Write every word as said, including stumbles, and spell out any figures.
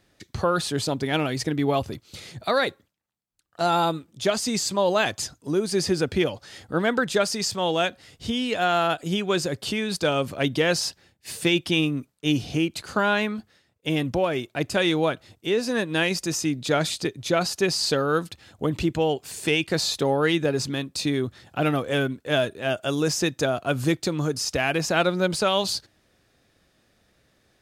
purse or something. I don't know. He's going to be wealthy. All right. Um, Jussie Smollett loses his appeal. Remember Jussie Smollett? He, uh, he was accused of, I guess, faking a hate crime. And boy, I tell you what, isn't it nice to see just, justice served when people fake a story that is meant to, I don't know, um, uh, uh, elicit uh, a victimhood status out of themselves?